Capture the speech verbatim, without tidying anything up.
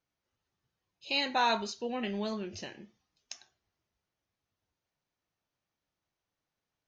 Canby was born in Wilmington.